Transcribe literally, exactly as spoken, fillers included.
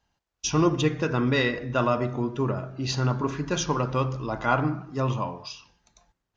Són objecte també de l'avicultura i se n'aprofita sobretot la carn i els ous.